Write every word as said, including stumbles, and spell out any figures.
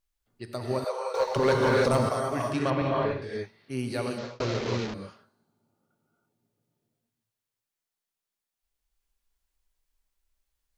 Y están jugando controles con trampa últimamente. Y ya lo han jugado.